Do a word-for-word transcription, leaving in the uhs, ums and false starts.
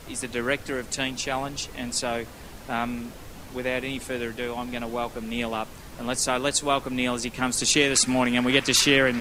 He's the director of Teen Challenge, and so um, without any further ado, I'm going to welcome Neil up. And let's so let's welcome Neil as he comes to share this morning, and we get to share in